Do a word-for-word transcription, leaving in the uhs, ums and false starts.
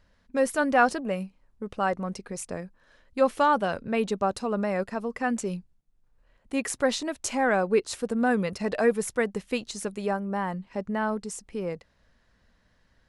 "Most undoubtedly," replied Monte Cristo. "Your father, Major Bartolomeo Cavalcanti." The expression of terror which for the moment had overspread the features of the young man had now disappeared.